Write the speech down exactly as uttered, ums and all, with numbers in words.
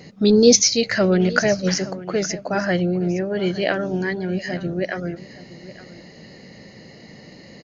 Minisitiri Kaboneka yavuze ko ukwezi kwahariwe imiyoborere ari umwanya wihariwe abayobozi